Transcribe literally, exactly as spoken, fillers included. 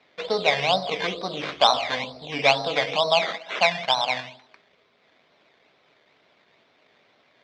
da un altro colpo di Stato guidato da Thomas Sankara.